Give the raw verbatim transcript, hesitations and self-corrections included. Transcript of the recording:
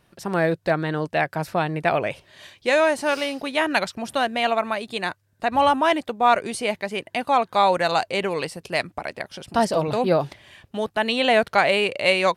samoja juttuja menulta ja kasvaen niitä oli. Ja joo, se oli niin kuin jännä, koska musta tuntuu, että meillä on varmaan ikinä, tai me ollaan mainittu Bar yhdeksän ehkä siinä ekalla kaudella edulliset lempparit jaksoissa. Taisi olla, joo. Mutta niille, jotka ei, ei ole